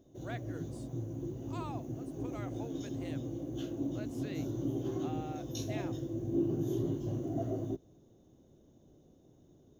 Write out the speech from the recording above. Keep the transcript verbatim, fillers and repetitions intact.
Records. Oh, let's put our hope in him. Let's see. Uh, now.